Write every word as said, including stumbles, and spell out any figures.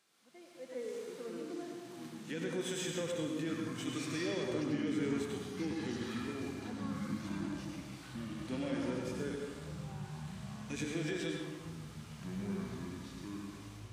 Я так лучше считал, что где что-то стояло, там березы и растут. Ну, как бы никого. Дома и зарастают. Значит, вот здесь вот